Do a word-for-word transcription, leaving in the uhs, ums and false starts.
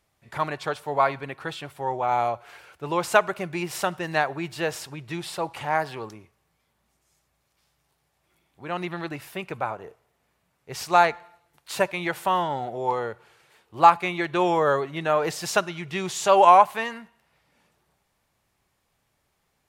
You're coming to church for a while, you've been a Christian for a while. The Lord's Supper can be something that we just, we do so casually. We don't even really think about it. It's like checking your phone or locking your door. You know, it's just something you do so often